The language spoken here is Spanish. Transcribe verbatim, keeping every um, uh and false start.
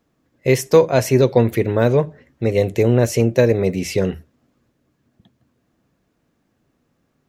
Esto ha sido confirmado mediante una cinta de medición.